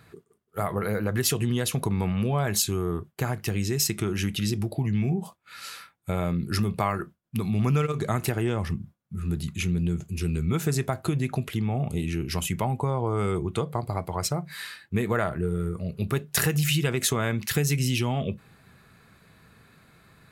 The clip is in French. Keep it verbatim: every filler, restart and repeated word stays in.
Alors, la blessure d'humiliation, comme moi, elle se caractérisait, c'est que j'ai utilisé beaucoup l'humour. Euh, je me parle, dans mon monologue intérieur, je, je me dis, je, me ne, je ne me faisais pas que des compliments et je, j'en suis pas encore euh, au top hein, par rapport à ça. Mais voilà, le, on, on peut être très difficile avec soi-même, très exigeant. On